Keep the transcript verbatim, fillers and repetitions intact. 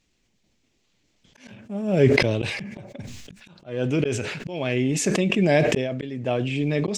Ai, cara. Aí é dureza. Bom, aí você tem que, né, ter a habilidade de negociar.